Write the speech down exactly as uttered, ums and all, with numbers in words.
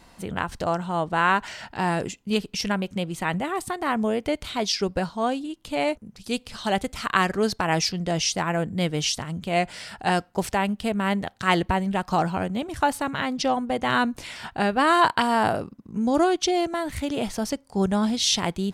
این رفتارها و ایشون هم یک نویسنده هستن در مورد تجربه هایی که یک حالت تعرض براشون داشته رو نوشتن که گفتن که من قلبا این کارها رو نمیخواستم انجام بدم و مراجع من خیلی احساس گناه شدید